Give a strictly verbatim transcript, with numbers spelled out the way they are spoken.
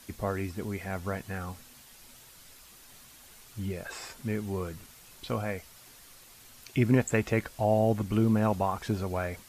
parties that we have right now? Yes, it would. So hey, even if they take all the blue mailboxes away,